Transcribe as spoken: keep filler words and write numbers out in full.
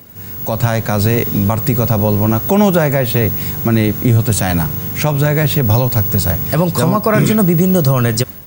কথায় কাজে বাড়তি কথা বলবো না, কোনো জায়গায় সে মানে ই হতে চায় না, সব জায়গায় সে ভালো থাকতে চায় এবং ক্ষমা করার জন্য বিভিন্ন ধরনের